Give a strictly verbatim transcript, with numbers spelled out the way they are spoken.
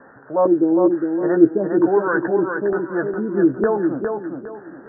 slow game, and in the second quarter, a quarter, a T V is guilty.